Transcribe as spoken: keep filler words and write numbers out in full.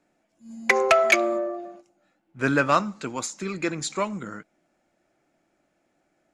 The Levante was still getting stronger.